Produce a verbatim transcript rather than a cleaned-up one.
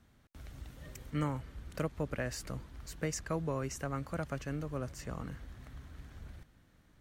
No, troppo presto, Space Cowboy stava ancora facendo colazione.